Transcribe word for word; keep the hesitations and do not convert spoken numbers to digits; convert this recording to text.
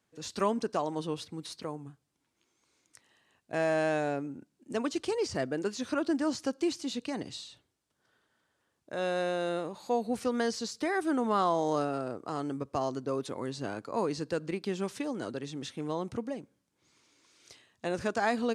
Dan stroomt het allemaal zoals het moet stromen. Uh, dan moet je kennis hebben. Dat is een grotendeels statistische kennis. Uh, goh, hoeveel mensen sterven normaal uh, aan een bepaalde doodsoorzaak? Oh, is het dat drie keer zoveel? Nou, daar is er misschien wel een probleem. En dat gaat eigenlijk